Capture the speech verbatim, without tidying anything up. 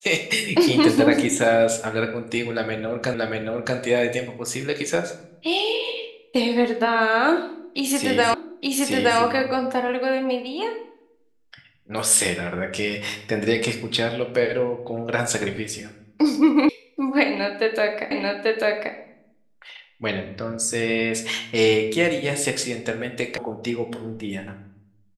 que intentará quizás hablar contigo la menor, can- la menor cantidad de tiempo posible, quizás. ¿De verdad? ¿Y si te tengo, Sí, y si te sí, tengo que sí. contar algo de mi día? No sé, la verdad que tendría que escucharlo, pero con un gran sacrificio. Bueno, te toca. No te toca. Bueno, entonces, eh, ¿qué harías si accidentalmente caigo contigo por un día?